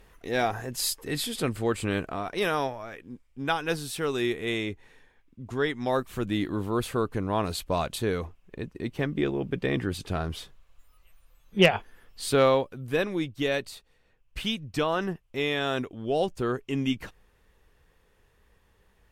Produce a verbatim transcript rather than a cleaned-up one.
Yeah, it's it's just unfortunate. Uh, you know, not necessarily a great mark for the reverse Hurricane Rana spot, too. It it can be a little bit dangerous at times. Yeah. So then we get Pete Dunne and Walter in the